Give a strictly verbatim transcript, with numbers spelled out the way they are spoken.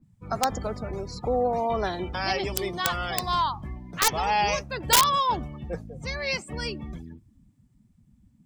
About to go to a new school and... Ah, you'll be not fine. Pull off. I Bye. don't want the dog! Seriously!